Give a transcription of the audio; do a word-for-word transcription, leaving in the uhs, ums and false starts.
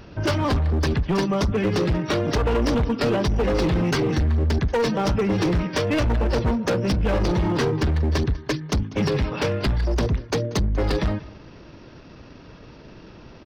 You're my baby, what I wanna put you like baby. Oh my baby, you're my baby, baby, it's fine.